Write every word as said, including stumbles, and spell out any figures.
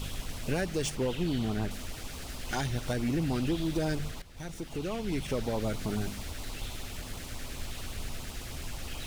ردش باقی میماند. اهل قبیله مانده بودند حرف کدام یک را باور کنند.